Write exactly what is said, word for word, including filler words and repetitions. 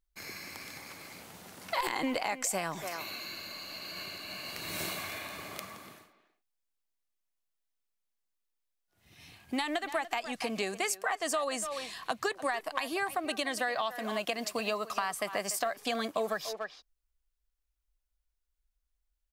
And exhale. Now another breath that you can do. This breath is always a good breath. I hear from beginners very often when they get into a yoga class that they start feeling overheated.